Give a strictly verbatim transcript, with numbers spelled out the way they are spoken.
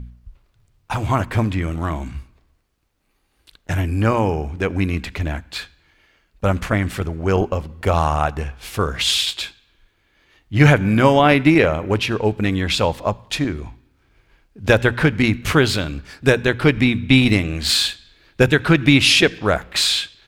I want to come to you in Rome. And I know that we need to connect, but I'm praying for the will of God first. You have no idea what you're opening yourself up to. That there could be prison, that there could be beatings, that there could be shipwrecks,